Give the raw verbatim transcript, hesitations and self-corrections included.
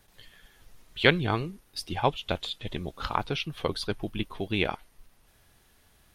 Pjöngjang ist die Hauptstadt der Demokratischen Volksrepublik Korea.